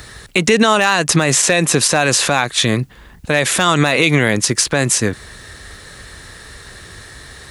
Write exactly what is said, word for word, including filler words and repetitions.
It did not add to my sense of satisfaction that I found my ignorance expensive.